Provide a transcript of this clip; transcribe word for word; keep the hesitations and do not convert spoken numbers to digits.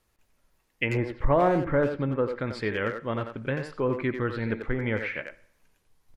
In his prime Pressman was considered one of the best goalkeepers in the Premiership.